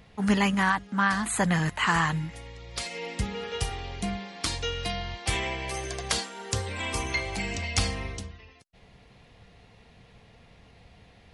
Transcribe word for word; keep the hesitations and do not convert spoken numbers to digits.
มีรายงานมาเสนอทาน